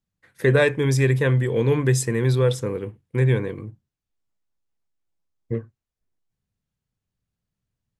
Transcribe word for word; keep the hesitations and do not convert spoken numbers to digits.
Feda etmemiz gereken bir on on beş senemiz var sanırım. Ne diyorsun Emre? Hı.